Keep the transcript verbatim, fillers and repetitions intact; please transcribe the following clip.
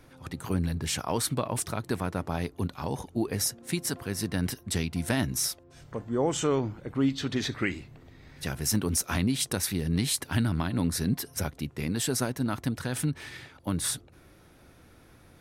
Auch die grönländische Außenbeauftragte war dabei und auch U S-Vizepräsident J D Vance. But we also agree to disagree. Ja, wir sind uns einig, dass wir nicht einer Meinung sind, sagt die dänische Seite nach dem Treffen. Und